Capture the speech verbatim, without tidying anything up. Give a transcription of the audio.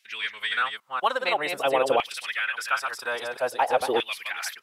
Julia movie, you know? One of the main reasons I wanted to watch this one again and discuss it here today is because I absolutely love the cast.